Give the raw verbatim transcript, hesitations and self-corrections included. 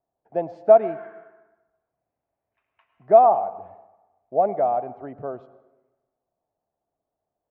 Then study God, one God in three persons.